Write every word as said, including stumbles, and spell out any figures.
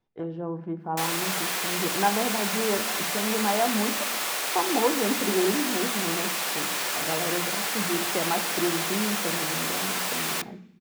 Eu já ouvi falar muito de Chiang na verdade, o Chiang Mai é muito famoso entre eles mesmo, né, tipo, a galera já se diz que é mais friozinho, se eu não me engano, Chiang Mai.